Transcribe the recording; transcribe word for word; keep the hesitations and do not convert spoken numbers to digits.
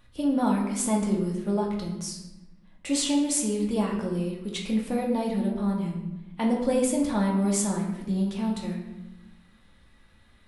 King Mark assented with reluctance. Tristram received the accolade which conferred knighthood upon him, and the place and time were assigned for the encounter.